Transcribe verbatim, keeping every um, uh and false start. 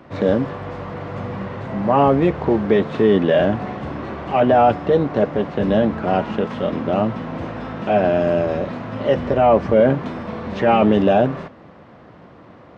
Mavi kubbesiyle Alaaddin Tepesi'nin karşısında e, etrafı camiler,